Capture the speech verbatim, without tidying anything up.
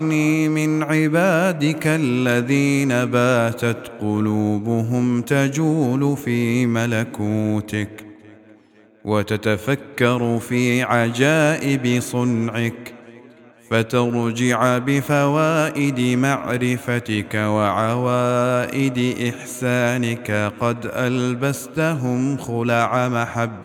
إني من عبادك الذين باتت قلوبهم تجول في ملكوتك وتتفكر في عجائب صنعك، فترجع بفوائد معرفتك وعوائد إحسانك قد ألبستهم خلع محبتك